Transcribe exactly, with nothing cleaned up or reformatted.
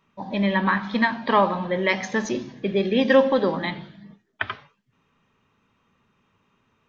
e nella macchina trovano dell'ecstasy e dell'idrocodone.